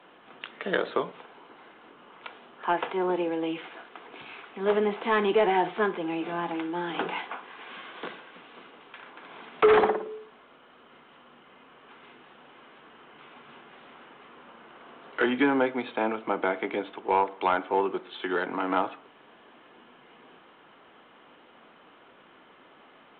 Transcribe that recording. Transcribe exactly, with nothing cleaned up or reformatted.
¿Qué es eso? Hostility relief. You live in this town, you gotta have something or you go out of your mind. Are you gonna make me stand with my back against the wall, blindfolded with a cigarette in my mouth?